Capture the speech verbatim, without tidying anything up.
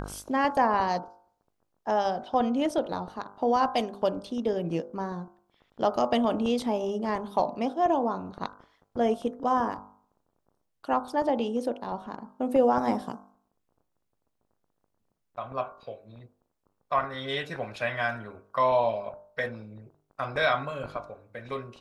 น่าจะเอ่อทนที่สุดแล้วค่ะเพราะว่าเป็นคนที่เดินเยอะมากแล้วก็เป็นคนที่ใช้งานของไม่ค่อยระวังค่ะเลยคิดว่าคร็อกซ์น่าจะดีที่สุดแล้วค่ะคุณฟิลว่าไงคะสำหรับผมตอนนี้ที่ผมใช้งานอยู่ก็เป็น Under Armour ครับผมเป็นรุ่น